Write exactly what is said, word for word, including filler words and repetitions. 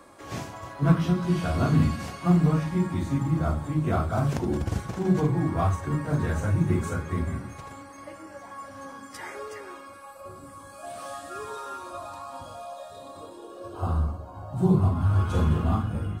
नक्षत्रशाला में हम वर्ष के किसी भी रात्रि के आकाश को हूबहू वास्तविकता जैसा ही देख सकते हैं। हाँ, वो हमारा चंद्रमा है।